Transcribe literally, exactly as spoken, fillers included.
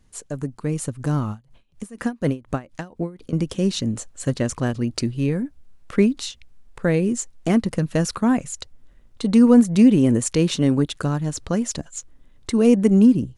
of the grace of God is accompanied by outward indications such as gladly to hear, preach, praise, and to confess Christ, to do one's duty in the station in which God has placed us, to aid the needy,